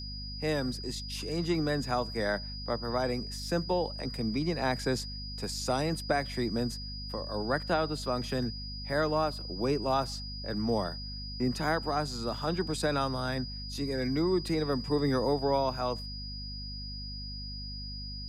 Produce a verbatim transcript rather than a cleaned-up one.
Hims is changing men's healthcare by providing simple and convenient access to science-backed treatments for erectile dysfunction, hair loss, weight loss, and more. The entire process is one hundred percent online, so you get a new routine of improving your overall health.